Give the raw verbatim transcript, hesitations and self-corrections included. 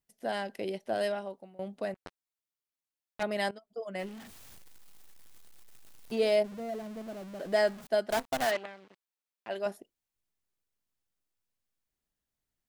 está, que ella está debajo como un puente, caminando un túnel. Y es de adelante para atrás, de, de atrás para adelante, algo así.